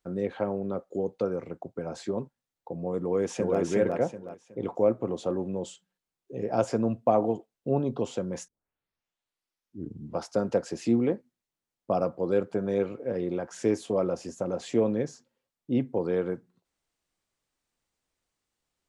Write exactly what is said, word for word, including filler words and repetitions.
maneja una cuota de recuperación, como lo es en la alberca, el cual pues los alumnos eh, hacen un pago único semestral bastante accesible para poder tener eh, el acceso a las instalaciones y poder